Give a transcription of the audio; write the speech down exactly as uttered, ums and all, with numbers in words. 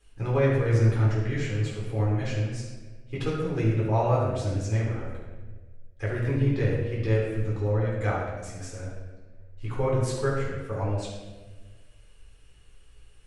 In the way of raising contributions for foreign missions, he took the lead of all others in his neighborhood. Everything he did, he did for the glory of God, as he said. He quoted scripture for almost